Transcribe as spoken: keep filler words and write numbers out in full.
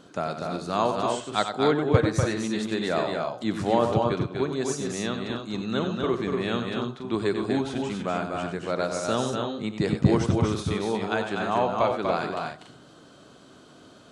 Nos autos, acolho o parecer ministerial e voto pelo conhecimento e não provimento do recurso de embargo de declaração interposto pelo senhor Adinal Pavlak.